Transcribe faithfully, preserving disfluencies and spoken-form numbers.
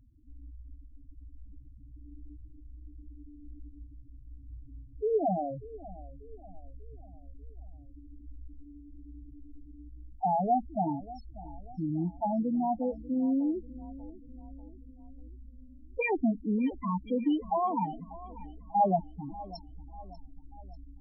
Elephant. Can you find another E? There's an E after the I. Elephant.